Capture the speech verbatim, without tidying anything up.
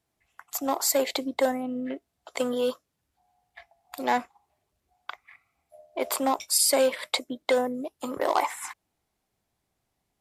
It's not safe to be done in thingy. You know. It's not safe to be done in real life.